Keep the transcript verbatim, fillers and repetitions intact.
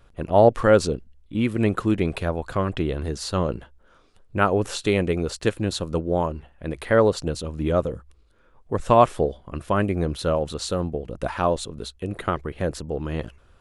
and all present, even including Cavalcanti and his son, notwithstanding the stiffness of the one and the carelessness of the other, were thoughtful on finding themselves assembled at the house of this incomprehensible man.